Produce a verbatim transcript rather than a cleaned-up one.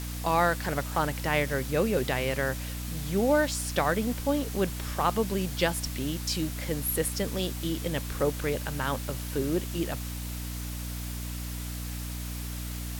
are kind of a chronic dieter, yo-yo dieter, your starting point would probably just be to consistently eat an appropriate amount of food, eat a